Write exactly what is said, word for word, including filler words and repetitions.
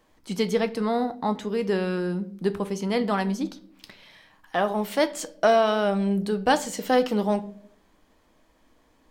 Tu t'es directement entourée de, de professionnels dans la musique ? Alors en fait, euh, de base, ça s'est fait avec une rencontre.